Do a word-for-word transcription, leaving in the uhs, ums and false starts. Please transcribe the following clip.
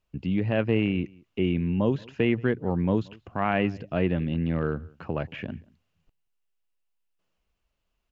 Do you have a a most favorite or most prized item in your collection?